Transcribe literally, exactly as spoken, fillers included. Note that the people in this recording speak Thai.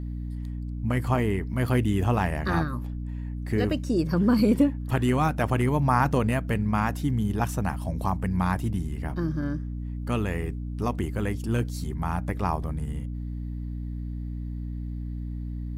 ไม่ค่อยไม่ค่อยดีเท่าไหร่อ่ะครับคือแล้วไปขี่ทำไมเนี่ยพอดีว่าแต่พอดีว่าม้าตัวนี้เป็นม้าที่มีลักษณะของความเป็นม้าที่ดีครับอ่าฮะก็เลยเล่าปี่ก็เลยเลิกขี่ม้าแต่กล่าวตัวนี้